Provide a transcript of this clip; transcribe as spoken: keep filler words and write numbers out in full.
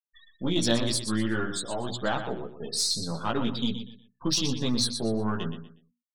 We as Angus breeders always grapple with this. You know, how do we keep pushing things forward and